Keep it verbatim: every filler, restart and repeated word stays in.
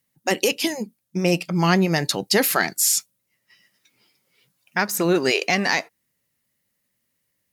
but it can make a monumental difference. Absolutely. And I,